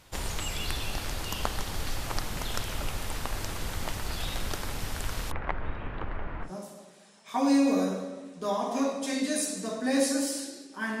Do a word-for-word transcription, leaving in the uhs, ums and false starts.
However, the author changes the places and